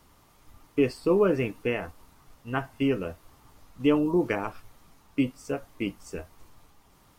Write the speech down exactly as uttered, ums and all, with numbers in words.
Pessoas em pé na fila de um lugar Pizza Pizza.